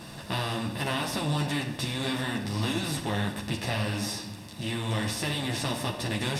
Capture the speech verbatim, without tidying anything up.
Um, and I also wondered, do you ever lose work because you are setting yourself up to negotiate